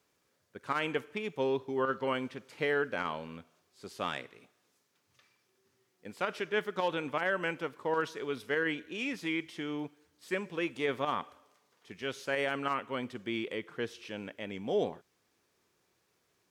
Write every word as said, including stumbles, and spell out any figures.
the kind of people who are going to tear down society. In such a difficult environment, of course, it was very easy to simply give up, to just say, I'm not going to be a Christian anymore.